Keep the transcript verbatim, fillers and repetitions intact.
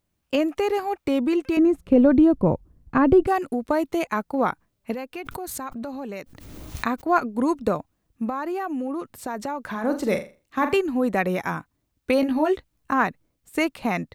ᱮᱱᱛᱮᱨᱮᱦᱚᱸ table tennis ᱠᱷᱮᱞᱚᱸᱰᱤᱭᱟᱹ ᱠᱚ ᱟᱹᱰᱤᱜᱟᱱ ᱩᱯᱟᱹᱭᱛᱮ ᱟᱠᱚᱣᱟᱜ ᱨᱮᱠᱮᱴ ᱠᱚ ᱥᱟᱵ ᱫᱚᱦᱚ ᱞᱮᱫ, ᱟᱠᱚᱣᱟᱜ ᱜᱨᱩᱯ ᱫᱚ ᱵᱟᱨᱭᱟ ᱢᱩᱲᱩᱫ ᱥᱟᱡᱟᱣ ᱜᱷᱟᱨᱚᱸᱡᱽ ᱨᱮ ᱦᱟᱹᱴᱤᱧ ᱦᱩᱭ ᱫᱟᱲᱮᱭᱟᱜᱼᱟ, ᱯᱮᱱᱦᱳᱞᱰ ᱟᱨ ᱥᱮᱠᱦᱮᱱᱰ ᱾